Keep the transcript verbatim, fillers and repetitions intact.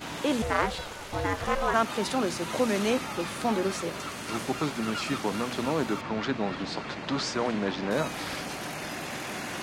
et l'image, on a vraiment l'impression de se promener au fond de l'océan. Je vous propose de me suivre maintenant et de plonger dans une sorte d'océan imaginaire.